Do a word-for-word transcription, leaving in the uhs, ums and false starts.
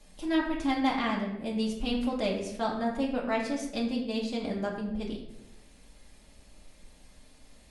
cannot pretend that Adam, in these painful days, felt nothing but righteous indignation and loving pity.